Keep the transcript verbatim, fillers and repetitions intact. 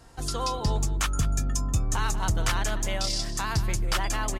So I popped a lot of pills. I figured like I will.